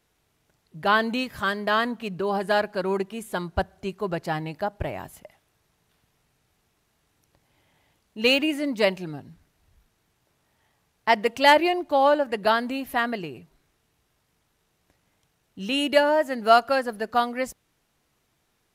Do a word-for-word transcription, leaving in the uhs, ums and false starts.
गांधी खानदान की दो हज़ार करोड़ की संपत्ति को बचाने का प्रयास है। Ladies and gentlemen, at the clarion call of the Gandhi family, leaders and workers of the Congress